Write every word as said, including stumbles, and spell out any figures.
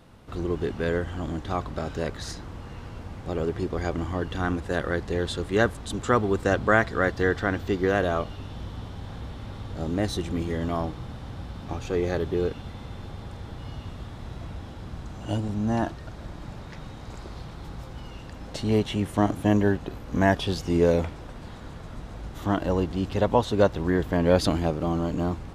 a little bit better. I don't want to talk about that because a lot of other people are having a hard time with that right there. So if you have some trouble with that bracket right there, trying to figure that out, uh, message me here and I'll I'll show you how to do it. Other than that, T H E front fender matches the uh, front L E D kit. I've also got the rear fender. I just don't have it on right now.